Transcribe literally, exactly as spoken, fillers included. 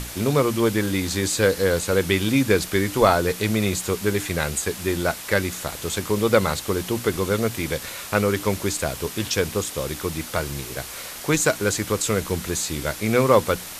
Il numero due dell'ISIS eh, sarebbe il leader spirituale e ministro delle finanze della Califfato. Secondo Damasco, le truppe governative hanno riconquistato il centro storico di Palmira. Questa è la situazione complessiva. In Europa